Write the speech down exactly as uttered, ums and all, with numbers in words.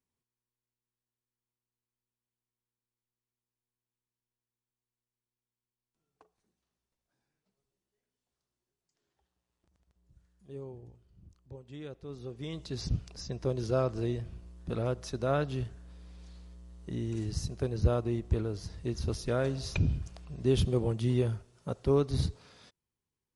Meu bom dia a todos os ouvintes sintonizados aí pela Rádio Cidade e sintonizado aí pelas redes sociais. Deixo meu bom dia a todos.